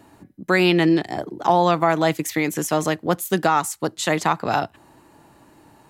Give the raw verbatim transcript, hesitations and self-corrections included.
brain and all of our life experiences. So I was like, what's the goss? What should I talk about?